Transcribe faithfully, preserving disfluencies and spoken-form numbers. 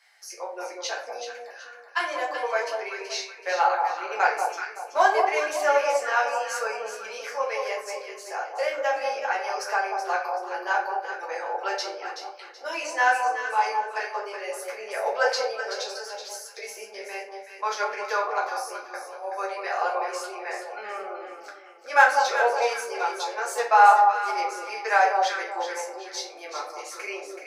si obnoviť čaty a nenakupovať príliš veľa ako minimalisti. Módny priemysel je známy svojimi rýchlo meniacimi sa trendami a neustálým tlakom na nákup nového oblečenia. Mnohí z nás majú preplnené skrine oblečení, no často sa prisíhneme, možno pri tom, ako si hovoríme alebo myslíme. Mm, nemám si čo obliecť, nemám čo na seba, neviem si vybrať, že veď vôbec nič nemám v tej skrini.